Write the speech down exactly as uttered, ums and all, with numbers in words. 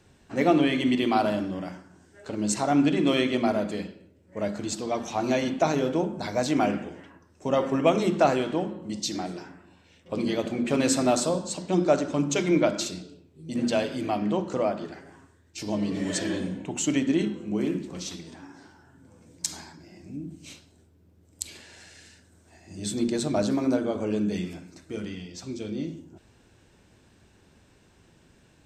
내가 너에게 미리 말하였노라. 그러면 사람들이 너에게 말하되 보라 그리스도가 광야에 있다 하여도 나가지 말고 보라 골방에 있다 하여도 믿지 말라. 번개가 동편에서 나서 서편까지 번쩍임같이 인자의 임함도 그러하리라. 죽음이 있는 곳에는 독수리들이 모일 것이니라. 아멘. 예수님께서 마지막 날과 관련되어 있는 특별히 성전이